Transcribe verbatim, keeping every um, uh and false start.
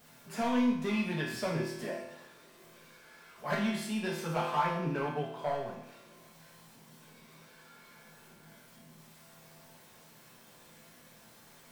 telling David his son is dead. Why do you see this as a high and noble calling?